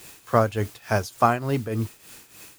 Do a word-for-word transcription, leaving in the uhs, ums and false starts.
project has finally been